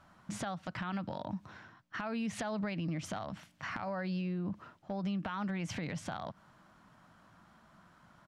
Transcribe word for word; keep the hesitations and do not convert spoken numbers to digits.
self-accountable? How are you celebrating yourself? How are you holding boundaries for yourself?